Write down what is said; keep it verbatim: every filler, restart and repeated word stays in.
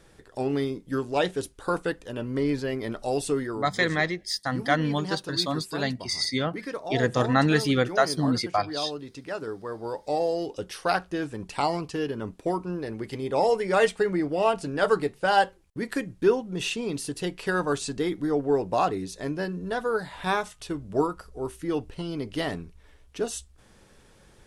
Only your life is perfect and amazing and also your Va fer mèrits tancant moltes persones de la Inquisició i retornant les llibertats municipals. Where we're all attractive and talented and important and we can eat all the ice cream we want and never get fat. We could build machines to take care of our sedate real-world bodies and then never have to work or feel pain again. Just